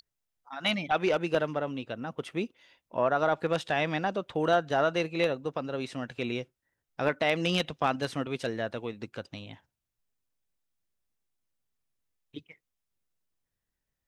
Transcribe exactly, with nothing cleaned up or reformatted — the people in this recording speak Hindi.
हाँ नहीं नहीं, अभी अभी गरम गरम नहीं करना कुछ भी। और अगर आपके पास टाइम है ना तो थोड़ा ज्यादा देर के लिए रख दो, पंद्रह बीस मिनट के लिए। अगर टाइम नहीं है तो पाँच दस मिनट भी चल जाता है, कोई दिक्कत नहीं है। ठीक है।